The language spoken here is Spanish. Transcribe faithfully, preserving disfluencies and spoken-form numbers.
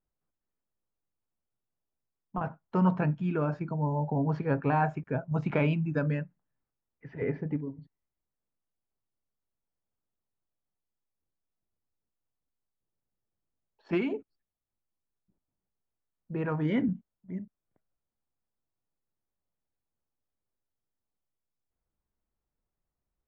Más tonos tranquilos, así como, como música clásica, música indie también, ese, ese tipo de música. ¿Sí? Pero bien, bien.